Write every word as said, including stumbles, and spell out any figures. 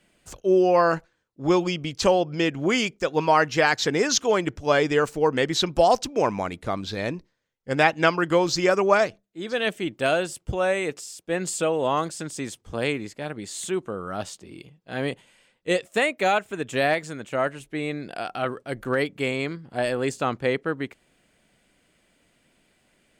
Or will we be told midweek that Lamar Jackson is going to play, therefore maybe some Baltimore money comes in, and that number goes the other way? Even if he does play, it's been so long since he's played, he's got to be super rusty. I mean, it. Thank God for the Jags and the Chargers being a, a, a great game, uh, at least on paper, because